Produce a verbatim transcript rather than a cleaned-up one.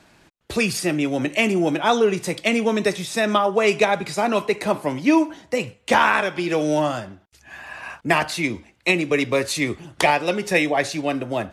Please send me a woman, any woman. I'll literally take any woman that you send my way, God, because I know if they come from you, they gotta be the one. Not you, anybody but you. God, let me tell you why she one to one.